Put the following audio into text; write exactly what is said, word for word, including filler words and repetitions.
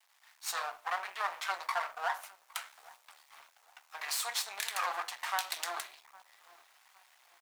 So what I'm going to do, I'm going to turn the car off. I'm going to switch the meter over to continuity.